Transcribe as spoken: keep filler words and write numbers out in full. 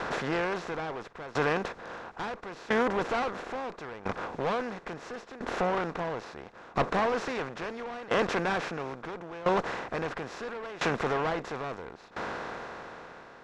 years that I was president, I pursued without faltering one consistent foreign policy, a policy of genuine international goodwill and of consideration for the rights of others.